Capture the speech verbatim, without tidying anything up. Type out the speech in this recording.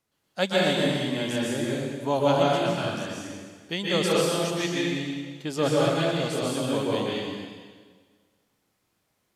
اگر نگی نظره واقعا کم نظره. به این داستان گوش بدید که ظاهراً داستان واقعیه.